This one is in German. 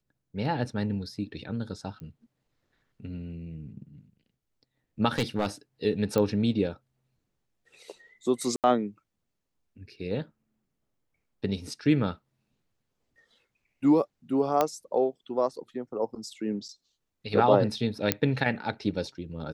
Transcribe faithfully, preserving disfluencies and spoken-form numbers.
Mehr als meine Musik durch andere Sachen. Hm. Mache ich was äh, mit Social Media? Sozusagen. Okay. Bin ich ein Streamer? Du, du hast auch, du warst auf jeden Fall auch in Streams. Ich war dabei. auch in Streams, aber ich bin kein aktiver Streamer.